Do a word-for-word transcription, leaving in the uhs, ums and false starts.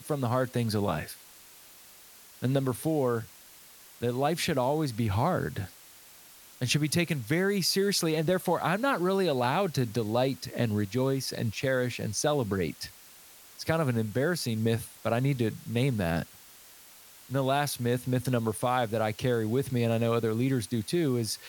from the hard things of life. And number four, that life should always be hard and should be taken very seriously. And therefore, I'm not really allowed to delight and rejoice and cherish and celebrate. It's kind of an embarrassing myth, but I need to name that. And the last myth, myth number five that I carry with me, and I know other leaders do too, is